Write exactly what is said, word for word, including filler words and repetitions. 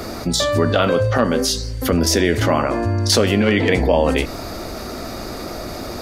were done with permits from the City of Toronto. So you know you're getting quality.